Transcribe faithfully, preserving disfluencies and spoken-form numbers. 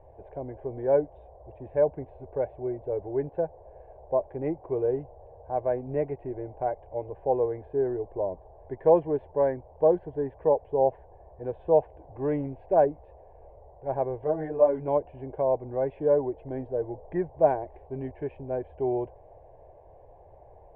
that's coming from the oats, which is helping to suppress weeds over winter, but can equally have a negative impact on the following cereal plants. Because we're spraying both of these crops off in a soft green state, they have a very low nitrogen carbon ratio, which means they will give back the nutrition they've stored